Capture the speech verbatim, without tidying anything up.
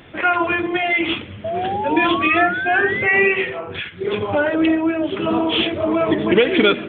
Go with me, and there'll be ecstasy. Baby, we'll go. You're making us.